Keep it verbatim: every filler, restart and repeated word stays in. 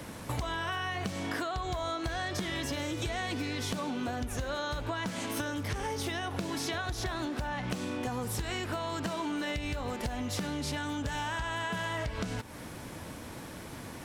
坏，可我们之间言语充满责怪，分开却互相伤害，到最后都没有坦诚相待。